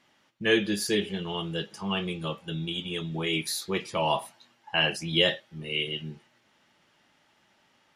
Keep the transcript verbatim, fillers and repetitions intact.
No decision on the timing of the medium wave switch-off has yet made.